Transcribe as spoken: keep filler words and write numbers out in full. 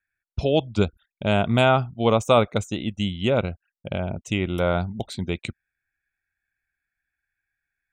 podd eh, med våra starkaste idéer eh, till eh, Boxing Day Cup.